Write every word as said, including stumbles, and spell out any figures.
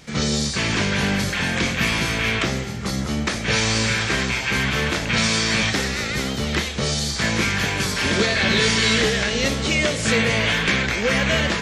Well, I live here in Kill City, where the